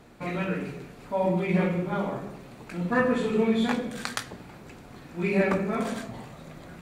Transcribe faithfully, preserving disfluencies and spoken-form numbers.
documentary called We Have the Power. And the purpose was really simple. We have the power.